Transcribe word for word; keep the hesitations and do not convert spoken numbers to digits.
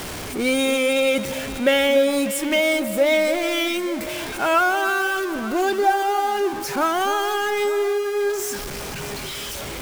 It makes me think of good old times.